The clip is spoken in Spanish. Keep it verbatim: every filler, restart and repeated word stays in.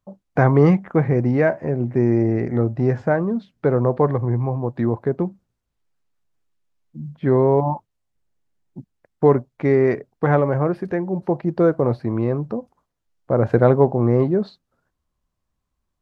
También escogería el de los diez años, pero no por los mismos motivos que tú. Yo, porque, pues a lo mejor sí tengo un poquito de conocimiento para hacer algo con ellos,